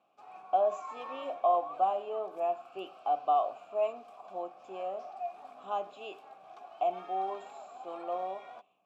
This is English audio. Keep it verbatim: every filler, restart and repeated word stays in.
A series of biographies about Frank Cloutier, Haji Ambo Sooloh,